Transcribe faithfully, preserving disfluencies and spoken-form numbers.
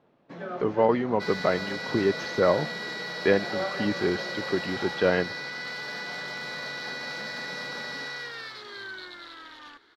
The volume of the binucleate cell then increases to produce a giant